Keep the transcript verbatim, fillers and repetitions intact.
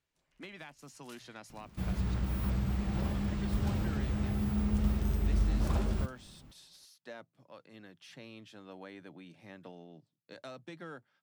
Maybe that's the solution us lot professors. I'm just wondering if this is the first step in a change in the way that we handle a bigger